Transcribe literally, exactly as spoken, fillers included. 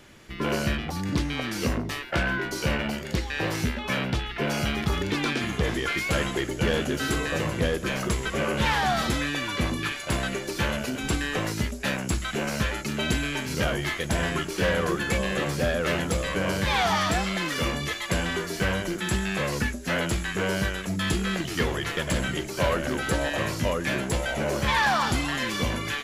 Baby, if you like, baby, get it go, get it go. Now you can have me there or no, there or no. Sure, you can have me all you want, all you want.